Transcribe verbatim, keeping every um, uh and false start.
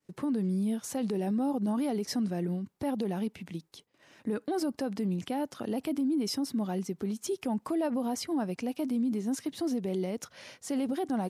Point de mire, celle de la mort d'Henri-Alexandre Vallon, père de la République. Le onze octobre deux mille quatre, l'Académie des sciences morales et politiques, en collaboration avec l'Académie des inscriptions et belles-lettres, célébrait dans la